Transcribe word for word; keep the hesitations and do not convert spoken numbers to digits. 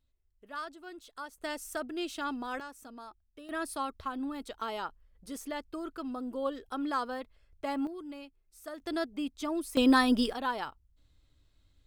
राजवंश आस्तै सभनें शा माड़ा समां तेरां सौ ठानुए च आया, जिसलै तुर्क मंगोल हमलावर तैमूर ने सल्तनत दी च'ऊं सेनाएं गी हराया।